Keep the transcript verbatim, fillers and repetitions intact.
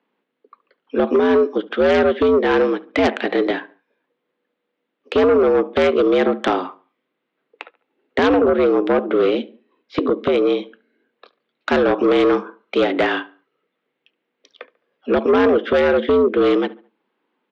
Lok man ocwero cwiny dano matek adada, gin onongo pe gimito to, dano guringo bot dwe ci gupenye ka lok meno tye ada. Lok man ocwero cwiny dwe